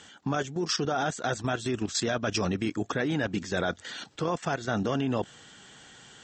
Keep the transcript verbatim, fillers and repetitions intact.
مجبور شده است از مرز روسیه به جانب اوکراین بگذرد تا فرزندان ناب